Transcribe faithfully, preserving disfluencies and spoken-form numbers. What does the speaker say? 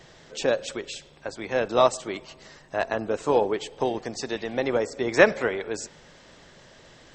church which, as we heard last week uh, and before, which Paul considered in many ways to be exemplary. It was